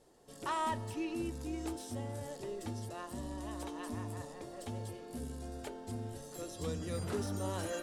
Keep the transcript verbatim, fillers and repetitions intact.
I'd keep you satisfied. 'Cause when you kiss my